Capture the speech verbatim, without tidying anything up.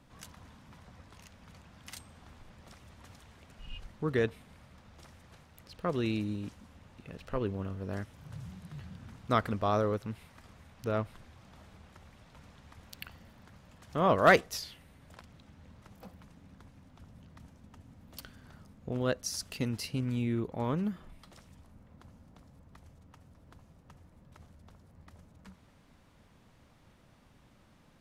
We're good. It's probably... yeah, it's probably one over there. Not gonna bother with them, though. Alright. Let's continue on.